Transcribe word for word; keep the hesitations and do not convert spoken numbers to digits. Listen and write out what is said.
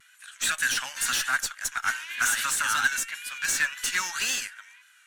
Ich glaube, wir schauen uns das Schlagzeug erstmal an, was, was da so alles gibt, so ein bisschen Theorie.